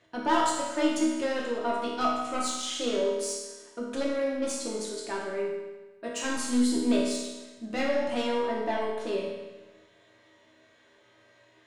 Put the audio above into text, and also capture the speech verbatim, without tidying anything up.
About the cratered girdle of the upthrust shields, a glimmering mistiness was gathering, a translucent mist, beryl pale and beryl clear.